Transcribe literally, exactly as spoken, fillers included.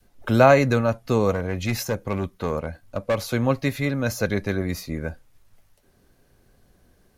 Clyde è un attore, regista e produttore, apparso in molti film e serie televisive.